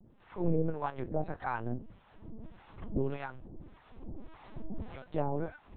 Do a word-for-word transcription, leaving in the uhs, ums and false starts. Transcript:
พรุ่งนี้มันวันหยุดราชการนั้นดูหรือยังหยุดยาวด้วย